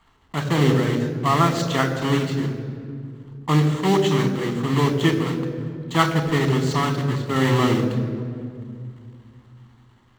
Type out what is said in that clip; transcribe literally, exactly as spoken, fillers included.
At any rate, I'll ask Jack to meet you. Unfortunately for Lord Giblet, Jack appeared in sight at this very moment.